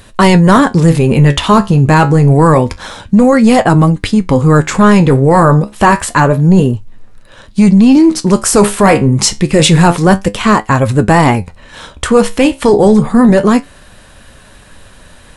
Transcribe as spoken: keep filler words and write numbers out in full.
I am not living in a talking, babbling world, nor yet among people who are trying to worm facts out of me. You needn't look so frightened because you have let the cat out of the bag. To a faithful old hermit like